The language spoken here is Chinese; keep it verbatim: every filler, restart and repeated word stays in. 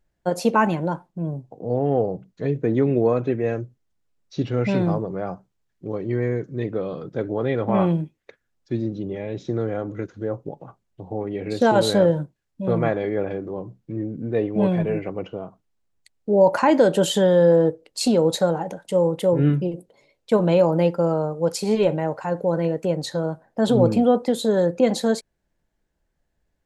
呃，七八年了。嗯哦，哎，在英国这边汽车市场嗯怎么样？我因为那个在国内的话，嗯，最近几年新能源不是特别火嘛，然后也是是新能源啊是，嗯车卖的越来越多。你你在英国开的是嗯。什么车啊？我开的就是汽油车来的，就就嗯也就没有那个，我其实也没有开过那个电车，但是我听嗯，说就是电车